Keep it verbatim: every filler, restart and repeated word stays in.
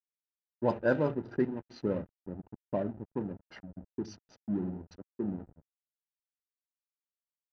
Whatever the thing observed, one could find the connection with his experience of the moment.